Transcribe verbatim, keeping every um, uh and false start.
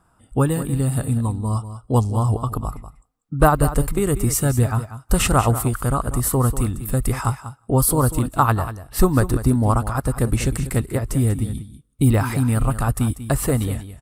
ولا إله إلا الله والله أكبر. بعد التكبيرة السابعة تشرع في قراءة سورة الفاتحة وسورة الأعلى، ثم تتم ركعتك بشكلك الاعتيادي إلى حين الركعة الثانية.